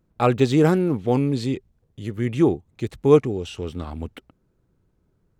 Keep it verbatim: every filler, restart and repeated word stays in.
Al Jazeera ہَن ووٚن زِ یہِ ویڈیو کِتھ پٲٹھۍ اوس سوزنہٕ آمُت۔